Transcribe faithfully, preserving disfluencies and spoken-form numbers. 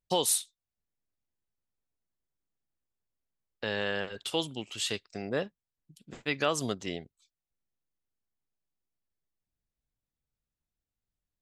Toz. Ee, toz bulutu şeklinde ve gaz mı diyeyim?